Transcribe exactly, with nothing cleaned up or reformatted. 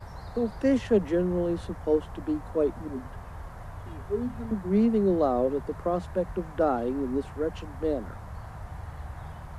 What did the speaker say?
Well, fish are generally supposed to be quite rude. He heard them grieving aloud at the prospect of dying in this wretched manner.